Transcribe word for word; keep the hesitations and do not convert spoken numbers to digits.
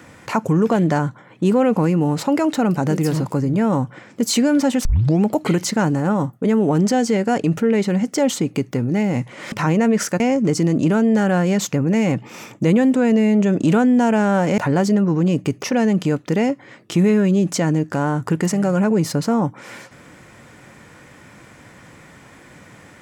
다 골로 간다. 이거를 거의 뭐 성경처럼 받아들였었거든요. 그렇죠. 근데 지금 사실 보면 꼭 그렇지가 않아요. 왜냐하면 원자재가 인플레이션을 해지할 수 있기 때문에 다이나믹스가 내지는 이런 나라의 수 때문에 내년도에는 좀 이런 나라에 달라지는 부분이 있게 출하는 기업들의 기회 요인이 있지 않을까 그렇게 생각을 하고 있어서